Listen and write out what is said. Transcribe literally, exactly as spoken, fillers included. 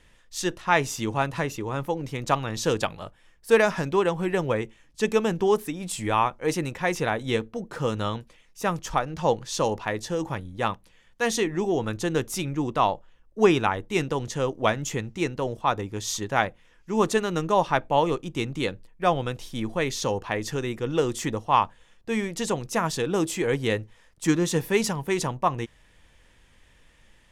是太喜欢太喜欢丰田章男社长了。虽然很多人会认为这根本多此一举啊，而且你开起来也不可能像传统手排车款一样，但是如果我们真的进入到未来电动车完全电动化的一个时代，如果真的能够还保有一点点让我们体会手排车的一个乐趣的话，对于这种驾驶乐趣而言，绝对是非常非常棒的。